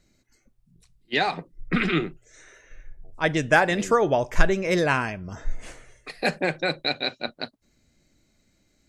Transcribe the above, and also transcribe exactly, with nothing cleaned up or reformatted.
Yeah. I did that I mean... intro while cutting a lime.